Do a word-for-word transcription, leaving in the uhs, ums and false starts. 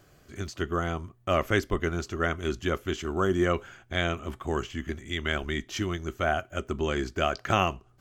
Instagram, uh, Facebook and Instagram is Jeff Fisher Radio. And of course, you can email me chewing the fat at the blaze dot com.